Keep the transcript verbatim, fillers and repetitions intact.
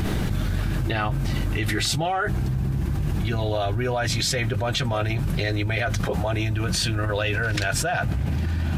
Now, if you're smart, you'll uh, realize you saved a bunch of money, and you may have to put money into it sooner or later, and that's that.